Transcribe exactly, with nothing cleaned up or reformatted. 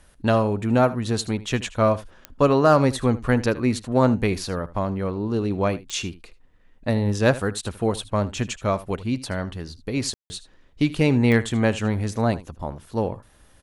No, do not resist me, Chichikov, but allow me to imprint at least one baser upon your lily-white cheek." And in his efforts to force upon Chichikov what he termed his basers, he came near to measuring his length upon the floor.